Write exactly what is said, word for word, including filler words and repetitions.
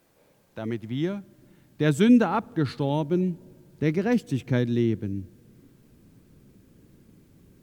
damit wir, der Sünde abgestorben, der Gerechtigkeit leben.